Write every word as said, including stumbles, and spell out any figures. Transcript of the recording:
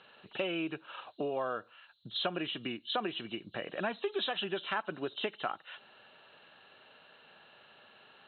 paid, or somebody should be somebody should be getting paid. And I think this actually just happened with TikTok.